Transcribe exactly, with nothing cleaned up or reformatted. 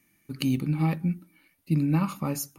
Begebenheiten, die nachweisbar